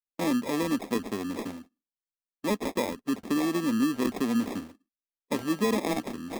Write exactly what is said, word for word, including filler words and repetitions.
and a Linux virtual machine. Let's start with creating a new virtual machine. As we go to Options,